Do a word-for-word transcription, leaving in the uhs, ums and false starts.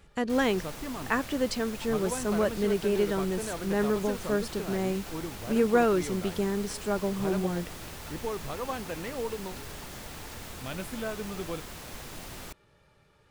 At length, after the temperature was somewhat mitigated on this memorable first of May, we arose and began to struggle homeward.